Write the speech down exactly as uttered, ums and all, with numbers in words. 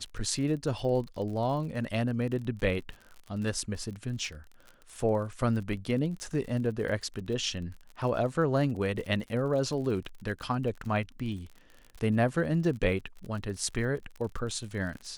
proceeded to hold a long and animated debate on this misadventure. For, from the beginning to the end of their expedition, however languid and irresolute their conduct might be, they never in debate wanted spirit or perseverance,